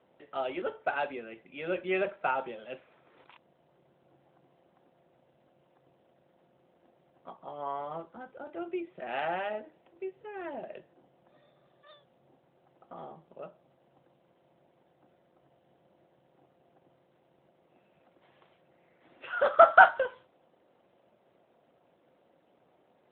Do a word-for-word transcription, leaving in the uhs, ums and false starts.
Uh, you look fabulous. You look, you look fabulous. Aw, uh, don't be sad. Don't be sad. Oh, what?